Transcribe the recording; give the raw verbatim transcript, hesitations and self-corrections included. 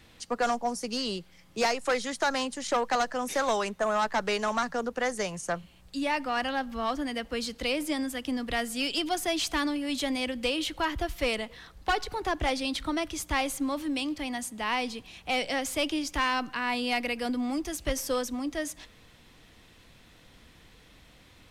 porque eu não consegui ir. E aí foi justamente o show que ela cancelou, então eu acabei não marcando presença. E agora ela volta, né, depois de treze anos aqui no Brasil, e você está no Rio de Janeiro desde quarta-feira. Pode contar pra gente como é que está esse movimento aí na cidade? É, eu sei que está aí agregando muitas pessoas, muitas...